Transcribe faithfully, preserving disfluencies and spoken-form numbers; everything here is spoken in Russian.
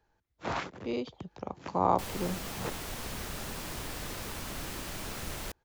песня про каплю